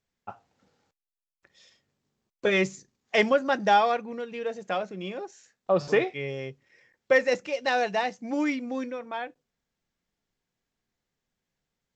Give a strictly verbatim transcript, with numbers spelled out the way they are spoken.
Pues hemos mandado algunos libros a Estados Unidos. ¿Oh, sí? Porque, pues es que la verdad es muy, muy normal.